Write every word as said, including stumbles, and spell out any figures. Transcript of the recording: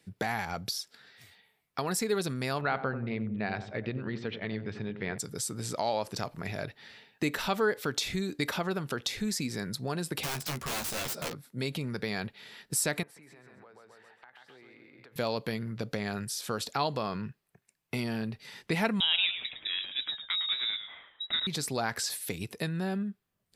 Babs. I want to say there was a male rapper named Ness. I didn't research any of this in advance of this, so this is all off the top of my head. They cover it for two, they cover them for two seasons. One is the casting process of making the band. The second season was actually developing the band's first album, and they had a he just lacks faith in them.